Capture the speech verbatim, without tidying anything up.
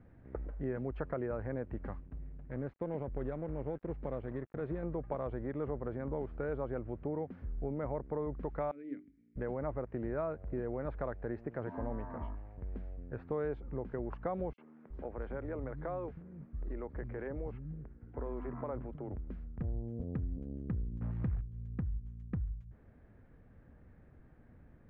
y de mucha calidad genética. En esto nos apoyamos nosotros para seguir creciendo, para seguirles ofreciendo a ustedes hacia el futuro un mejor producto cada día, de buena fertilidad y de buenas características económicas. Esto es lo que buscamos ofrecerle al mercado y lo que queremos producir para el futuro.